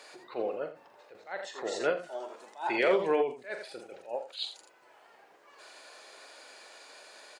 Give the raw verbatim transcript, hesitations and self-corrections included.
corner, the back corner, the overall depth of the box,